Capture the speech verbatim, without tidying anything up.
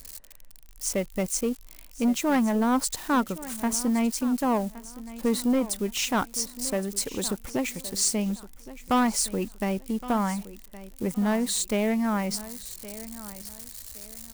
said Betty, enjoying a last hug of the fascinating doll, whose lids would shut so that it was a pleasure to sing "Bye, sweet baby, bye," with no staring eyes.